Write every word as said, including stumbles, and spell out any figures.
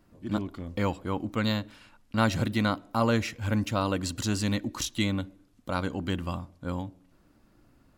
Idylka. Na, jo, jo, úplně náš hrdina Aleš Hrnčálek z Březiny u Křtin, právě obě dva, jo.